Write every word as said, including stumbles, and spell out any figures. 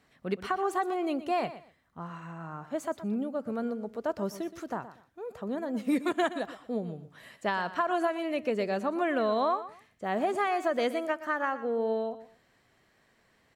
우리 팔오삼일 님께 아, 회사 동료가 그만둔 것보다 더 슬프다. 음, 당연한 얘기구나. 어머머. 자, 팔오삼일 님께 제가 선물로 자, 회사에서 내 생각하라고